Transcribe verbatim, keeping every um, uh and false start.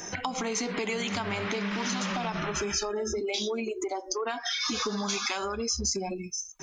Ofrece periódicamente cursos para profesores de lengua y literatura y comunicadores sociales.